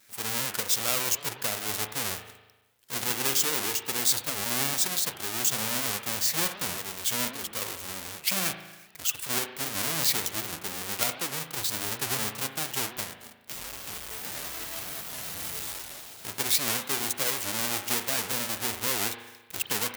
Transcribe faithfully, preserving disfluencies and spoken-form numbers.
fueron encarcelados por cargos de poder. El regreso de los tres estadounidenses se produce en un momento incierto en la relación entre Estados Unidos y China, que sufrió turbulencias durante el mandato del presidente demócrata Joe Biden. El presidente de Estados Unidos, Joe Biden, dijo el jueves que espera